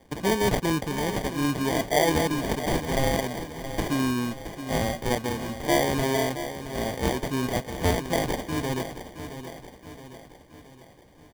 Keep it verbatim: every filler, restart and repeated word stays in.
If you're listening to this, it means you are already subscribed to uh, whether the Pioneer, uh, iTunes, Apple Podcasts,